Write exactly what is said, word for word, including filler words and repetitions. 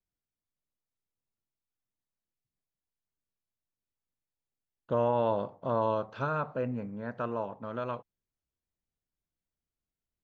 ก็เอ่อถ้าเป็นอย่างเงี้ยตลอดเนาะแล้วเรา